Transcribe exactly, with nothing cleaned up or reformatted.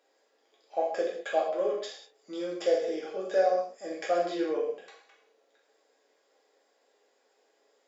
Orchid Club Road, New Cathay Hotel and Kranji Road.